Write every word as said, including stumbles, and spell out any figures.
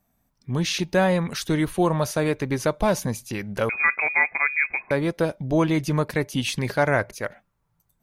Мы считаем, что реформа Совета Безопасности должна иметь Совета более демократичный характер.